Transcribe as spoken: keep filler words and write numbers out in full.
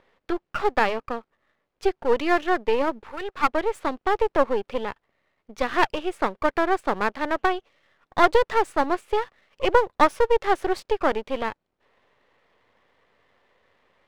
ଦୁଃଖଦାୟକ ଯେ କୋରିଅରର ଦେୟ ଭୁଲ ଭାବରେ ସମ୍ପାଦିତ ହୋଇଥିଲା, ଯାହା ଏହି ସଙ୍କଟର ସମାଧାନ ପାଇଁ ଅଯଥା ସମସ୍ୟା ଏବଂ ଅସୁବିଧା ସୃଷ୍ଟି କରିଥିଲା।